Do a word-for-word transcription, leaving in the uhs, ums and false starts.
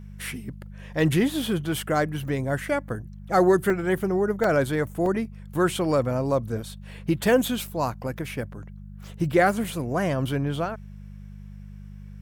sheep, and Jesus is described as being our shepherd. Our word for today from the Word of God, Isaiah forty, verse eleven. I love this. He tends his flock like a shepherd. He gathers the lambs in his arms.